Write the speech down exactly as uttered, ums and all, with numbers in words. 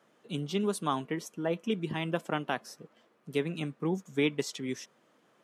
The engine was mounted slightly behind the front axle, giving improved weight distribution.